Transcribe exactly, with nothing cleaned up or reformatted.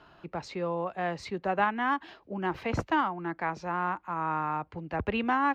Participació eh, ciutadana, una festa a una casa a Punta Prima.